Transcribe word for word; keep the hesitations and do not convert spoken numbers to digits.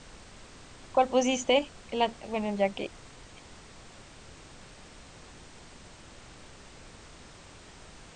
¿Cuál pusiste? El an- bueno, ya que.